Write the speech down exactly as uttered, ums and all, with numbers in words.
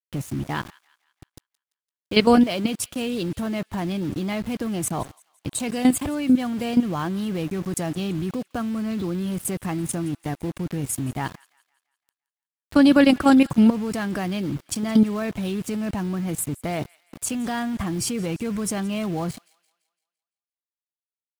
밝혔습니다. 일본 엔에이치케이 인터넷판은 이날 회동에서 최근 새로 임명된 왕이 외교부장의 미국 방문을 논의했을 가능성이 있다고 보도했습니다. 토니 블링컨 미 국무부 장관은 지난 유월 베이징을 방문했을 때 칭강 당시 외교부장의 워싱